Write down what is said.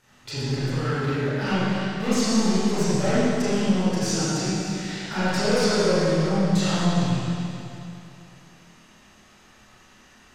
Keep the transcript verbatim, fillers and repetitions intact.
to the confirmed data. And this movie is about Damo DeSanti, and it's also about a young Tommy